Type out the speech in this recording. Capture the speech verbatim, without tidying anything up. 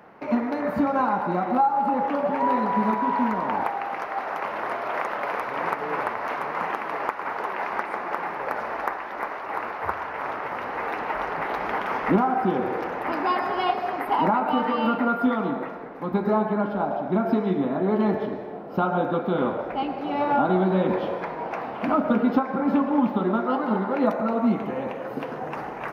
E menzionati, applausi e complimenti da tutti noi. Grazie. Grazie per le gratulazioni. Potete anche lasciarci. Grazie mille, arrivederci. Salve il dottore. Thank you. Arrivederci. No, perché ci ha preso gusto, rimango perché voi applaudite.